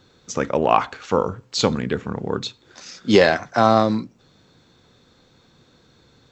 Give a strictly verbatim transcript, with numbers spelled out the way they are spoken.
it's like a lock for so many different awards. Yeah. Um,